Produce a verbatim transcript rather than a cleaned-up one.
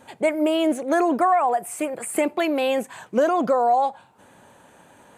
that means little girl. It sim- simply means little girl